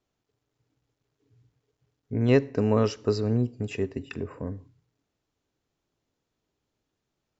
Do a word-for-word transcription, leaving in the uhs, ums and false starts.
Нет, ты можешь позвонить на чей-то телефон.